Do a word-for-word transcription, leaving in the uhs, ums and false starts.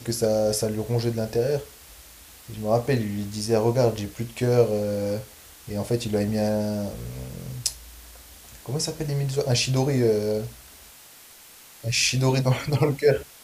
que ça, ça lui rongeait de l'intérieur. Je me rappelle, il lui disait, regarde, j'ai plus de cœur. euh, et en fait, il lui a mis un... Comment ça s'appelle les Medusa? Un Chidori, euh, un Chidori dans, dans le cœur.